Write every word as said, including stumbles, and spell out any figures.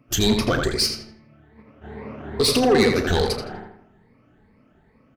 nineteen twenties. The story of the cult.